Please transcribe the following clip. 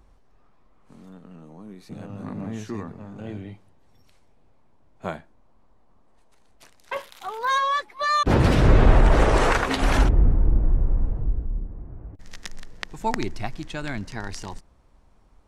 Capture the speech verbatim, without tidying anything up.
I don't know. What do you think? Uh, I'm not sure. Uh, maybe. Hi. Before we attack each other and tear ourselves